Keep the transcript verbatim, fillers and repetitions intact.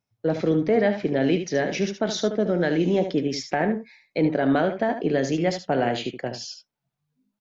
La frontera finalitza just per sota d'una línia equidistant entre Malta i les illes Pelàgiques.